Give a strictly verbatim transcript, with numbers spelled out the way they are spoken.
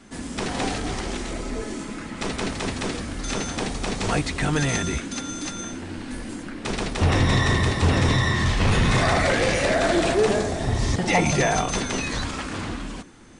Might come in handy. Stay down.